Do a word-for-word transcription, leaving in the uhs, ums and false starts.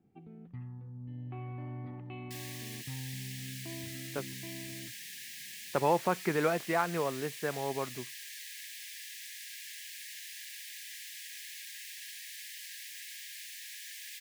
طب طب هو فك دلوقتي يعني ولا لسه ما هو برضو؟